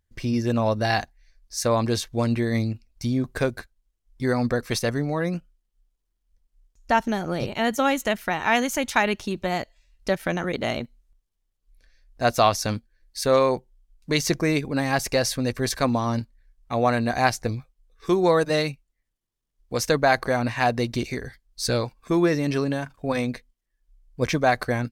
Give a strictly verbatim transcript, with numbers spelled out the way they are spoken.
peas and all that. So I'm just wondering, do you cook your own breakfast every morning? Definitely. And it's always different. Or at least I try to keep it different every day. That's awesome. So basically, when I ask guests when they first come on, I want to ask them, who are they? What's their background? How'd they get here? So who is Angelina Huang? What's your background?